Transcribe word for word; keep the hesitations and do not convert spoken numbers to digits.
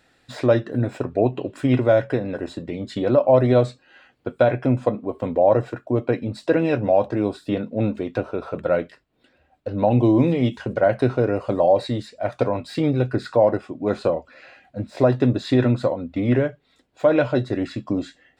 sluit in 'n verbod op vuurwerke in residensiële areas, beperking van openbare verkope en strenger maatreëls teen onwettige gebruik. In Mangaung het gebrekkige regulasies egter aansienlike skade veroorsaak, insluitend beserings aan diere, veiligheidsrisiko's